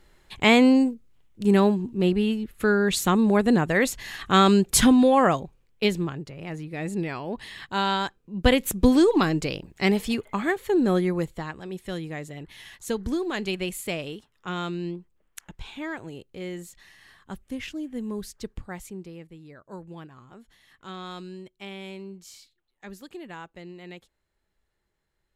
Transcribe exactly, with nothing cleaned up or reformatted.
And, you know, maybe for some more than others, um, tomorrow is Monday, as you guys know, uh, but it's Blue Monday. And if you aren't familiar with that, let me fill you guys in. So Blue Monday, they say, um, apparently is officially the most depressing day of the year, or one of. Um, and I was looking it up, and, and I